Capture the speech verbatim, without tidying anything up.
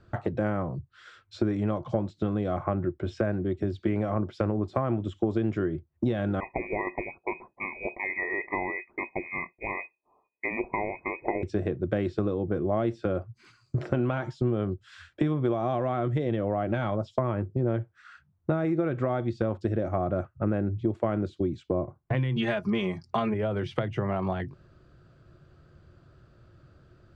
back it down so that you're not constantly one hundred percent, because being at one hundred percent all the time will just cause injury. Yeah, no. To hit the bass a little bit lighter than maximum. People will be like, all oh, right, I'm hitting it all right now. That's fine, you know. No, you got to drive yourself to hit it harder, and then you'll find the sweet spot. And then you have me on the other spectrum, and I'm like,